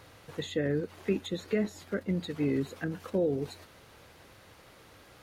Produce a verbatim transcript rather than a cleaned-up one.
The show features guests for interviews and calls.